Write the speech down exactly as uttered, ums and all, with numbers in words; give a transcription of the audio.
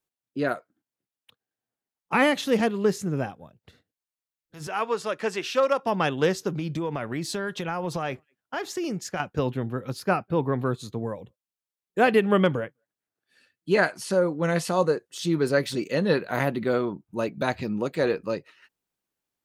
Yeah. I actually had to listen to that one. Because I was like, because it showed up on my list of me doing my research, and I was like, I've seen Scott Pilgrim, uh, Scott Pilgrim versus the World. And I didn't remember it. Yeah, so when I saw that she was actually in it, I had to go like back and look at it. Like,